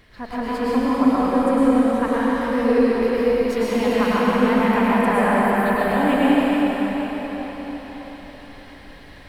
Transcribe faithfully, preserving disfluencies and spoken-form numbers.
ค่ะทางที่ฉันต้องขอโทษจริงๆนะคะคือฉันเนี่ยค่ะขออนุญาตในการจะ